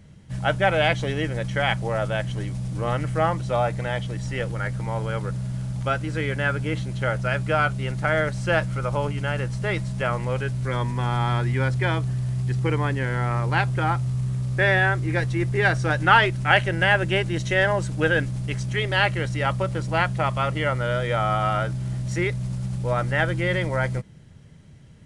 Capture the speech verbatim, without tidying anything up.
I've got it actually leaving a track where I've actually run from, so I can actually see it when I come all the way over. But these are your navigation charts. I've got the entire set for the whole United States downloaded from uh, the U S Gov. Just put them on your uh, laptop. Bam, you got G P S. So at night, I can navigate these channels with an extreme accuracy. I'll put this laptop out here on the uh, seat while I'm navigating, where I can